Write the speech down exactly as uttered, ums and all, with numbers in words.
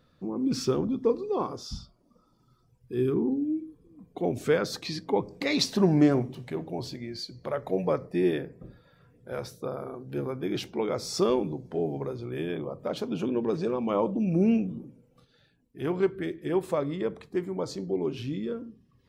uma missão de todos nós. Eu confesso que qualquer instrumento que eu conseguisse para combater esta verdadeira exploração do povo brasileiro, a taxa de juros no Brasil é a maior do mundo, eu, eu faria porque teve uma simbologia